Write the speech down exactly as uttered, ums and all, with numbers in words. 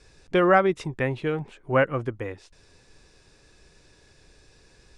The rabbit's intentions were of the best.